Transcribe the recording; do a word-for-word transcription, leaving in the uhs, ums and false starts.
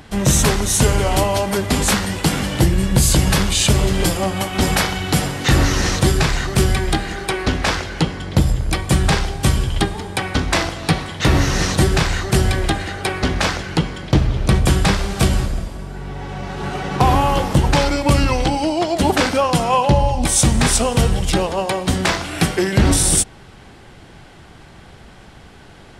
Son selameti benimsin inşallah. Al varımı yoğumu feda olsun sana bu can.